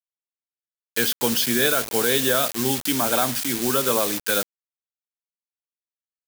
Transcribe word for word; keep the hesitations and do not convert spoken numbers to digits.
Es considera Corella l'última gran figura de la literatura.